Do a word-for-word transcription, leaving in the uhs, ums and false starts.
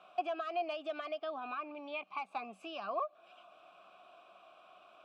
जमाने नई जमाने का हमान में नियर फैशन सी आओ